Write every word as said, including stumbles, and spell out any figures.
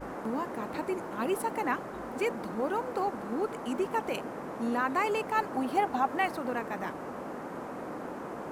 ᱱᱚᱣᱟ ᱠᱟᱛᱷᱟ ᱛᱤᱧ ᱟᱹᱲᱤᱥ ᱟᱠᱟᱱᱟ ᱡᱮ ᱫᱷᱚᱨᱚᱢ ᱫᱚ ᱵᱷᱩᱛ ᱤᱫᱤ ᱠᱟᱛᱮ ᱞᱟᱸᱫᱟᱭ ᱞᱮᱠᱟᱱ ᱩᱭᱦᱟᱹᱨ ᱵᱷᱟᱵᱱᱟᱭ ᱥᱚᱫᱚᱨ ᱟᱠᱟᱫᱟ ᱾